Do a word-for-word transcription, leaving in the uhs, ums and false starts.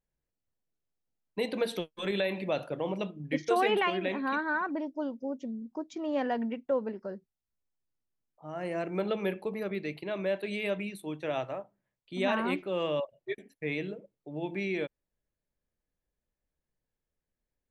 नहीं, तो मैं स्टोरी लाइन की बात कर रहा हूँ, मतलब ditto story same story line, line हाँ की। हाँ बिल्कुल, कुछ कुछ नहीं अलग, डिट्टो बिल्कुल। हाँ यार, मतलब मेरे को भी अभी देखी ना, मैं तो ये अभी सोच रहा था कि यार हाँ। एक फिफ्थ फेल, वो भी